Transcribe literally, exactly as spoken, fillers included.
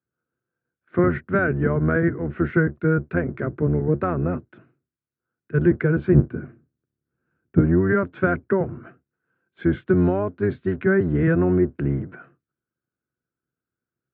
Först värjde jag mig och försökte tänka på något annat. Det lyckades inte. Då gjorde jag tvärtom. Systematiskt gick jag igenom mitt liv.